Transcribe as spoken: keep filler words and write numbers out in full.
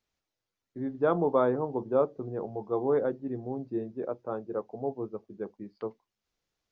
Ibi byamubayeho ngo byatumye umugabo we agira impungenge atangira kumubuza kujya ku isoko.